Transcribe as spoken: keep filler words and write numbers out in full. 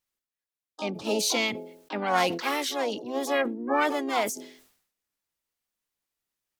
impatient, and we're like, Ashley, you deserve more than this.